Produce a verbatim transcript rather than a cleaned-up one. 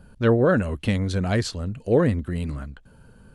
There were no kings in Iceland or in Greenland.